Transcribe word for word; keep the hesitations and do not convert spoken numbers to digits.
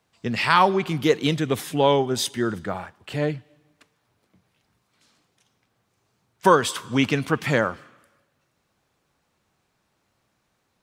in how we can get into the flow of the Spirit of God, okay? First, we can prepare.